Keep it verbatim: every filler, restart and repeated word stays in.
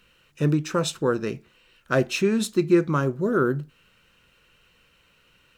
and be trustworthy. I choose to give my word